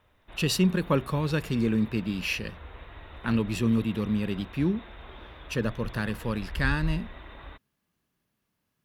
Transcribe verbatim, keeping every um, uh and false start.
C'è sempre qualcosa che glielo impedisce. Hanno bisogno di dormire di più, c'è da portare fuori il cane.